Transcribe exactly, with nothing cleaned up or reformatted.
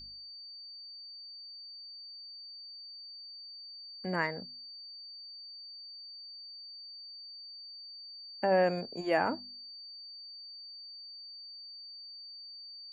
Nein. Ähm, ja.